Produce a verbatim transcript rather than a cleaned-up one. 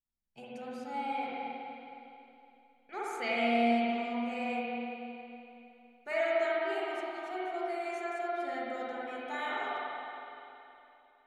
Entonces, no sé, como que, pero también, o sea, no se enfoca en esas opciones, pero también está